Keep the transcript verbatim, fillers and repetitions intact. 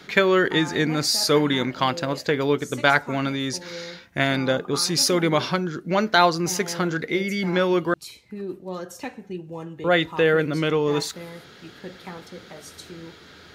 killer is in the sodium content. Let's take a look at the back of one of these, and uh, you'll see sodium one thousand six hundred eighty milligrams. Two, well, it's technically one big right there in the middle of this. You could count it as two.